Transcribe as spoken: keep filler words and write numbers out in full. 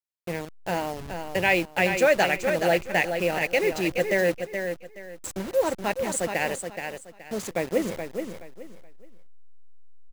you know, um, and I, I enjoyed that. I kind of liked that chaotic energy, but there, but there, but there, a lot of podcasts like that. It's like that. It's like that. Hosted by women. By women. By women.